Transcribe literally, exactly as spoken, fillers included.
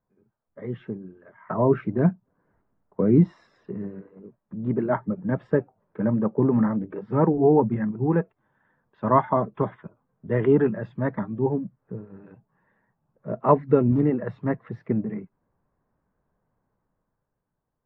عيش الحواوشي ده كويس، تجيب اللحمة بنفسك، الكلام ده كله من عند الجزار وهو بيعمله لك بصراحة تحفة. ده غير الأسماك عندهم أفضل من الأسماك في اسكندرية.